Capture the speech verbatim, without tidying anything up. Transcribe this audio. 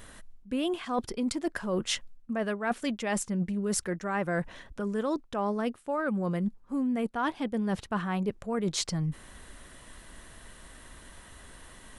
Being helped into the coach by the roughly dressed and bewhiskered driver, the little doll-like foreign woman whom they thought had been left behind at Portageton.